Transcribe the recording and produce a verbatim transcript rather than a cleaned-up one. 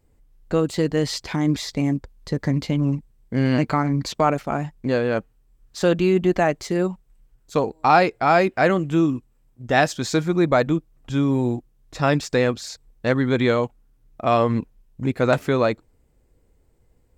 go to this timestamp to continue, mm. like on Spotify. Yeah, yeah. So do you do that too? So I, I, I don't do that specifically, but I do do timestamps every video, um, because I feel like